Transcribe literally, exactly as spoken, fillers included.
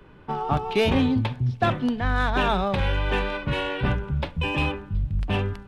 I can't stop now.